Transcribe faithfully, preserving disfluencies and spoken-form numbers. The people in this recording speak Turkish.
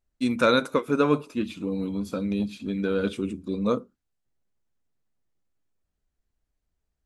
İnternet kafede vakit geçiriyor muydun sen gençliğinde veya çocukluğunda?